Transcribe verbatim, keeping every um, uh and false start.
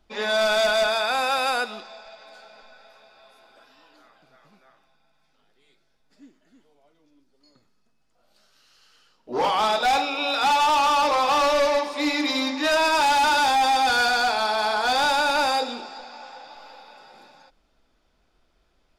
رجال وعلى الأعراف رجال